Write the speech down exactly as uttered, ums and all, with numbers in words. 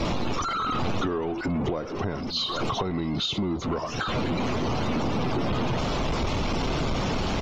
Girl in black pants, climbing smooth rock.